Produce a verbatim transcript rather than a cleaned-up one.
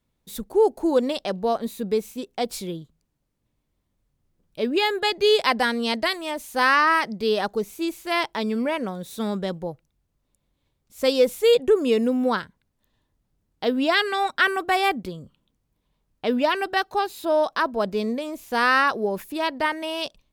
Sukuukuu ne ɛbɔ nso bɛsi akyire yi. Ewiem bɛdi adanneadanneɛ saa de akɔsi sɛ anwummerɛ nnɔnson bɛbɔ. Sɛ yɛsi dumienu mu a, awia no ano bɛyɛ den. Awia no bɛkɔ so abɔ denden saa wɔ fiada ne